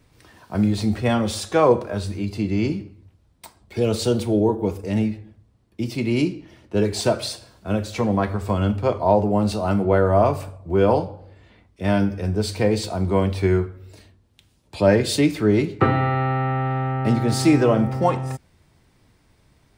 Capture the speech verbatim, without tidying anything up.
I'm using Piano Scope as the E T D. PianoSense will work with any E T D that accepts an external microphone input. All the ones that I'm aware of will. And in this case, I'm going to play C three. And you can see that I'm point